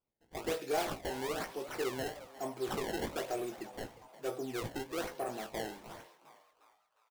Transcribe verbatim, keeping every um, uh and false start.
Aquest gas també es pot ser emès en processos catalítics de combustibles farmacèutics.